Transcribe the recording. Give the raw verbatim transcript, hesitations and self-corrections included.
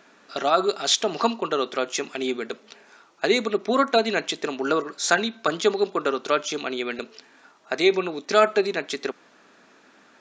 ராகு அஷ்டமுகம் கொண்ட ருத்ராட்சியம் அணிய வேண்டும். அதேபோன்று பூரட்டாதி நட்சத்திரம் உள்ளவர்கள் சனி பஞ்சமுகம் கொண்ட ருத்ராட்சியம் அணிய வேண்டும். அதேபோன்று உத்திராட்டாதி நட்சத்திரம்